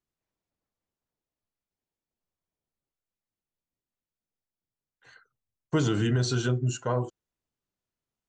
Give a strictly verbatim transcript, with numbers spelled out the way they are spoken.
Pois eu vi imensa gente nos carros.